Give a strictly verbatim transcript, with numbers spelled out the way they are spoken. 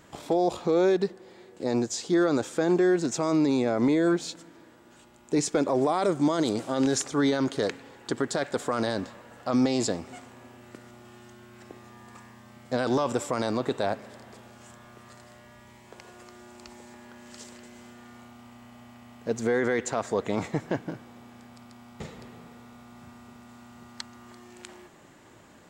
full hood, and it's here on the fenders, it's on the uh, mirrors. They spent a lot of money on this three M kit to protect the front end. Amazing. And I love the front end, look at that. It's very, very tough looking.